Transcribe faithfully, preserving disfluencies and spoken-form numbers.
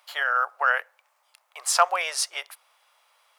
here where in some ways it